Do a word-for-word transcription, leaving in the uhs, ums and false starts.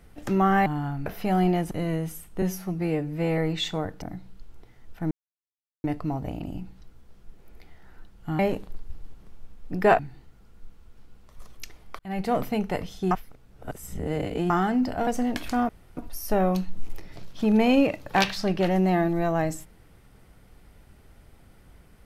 My um, feeling is, is this will be a very short term for Mick Mulvaney. I got, and I don't think that he's fond of President Trump, so he may actually get in there and realize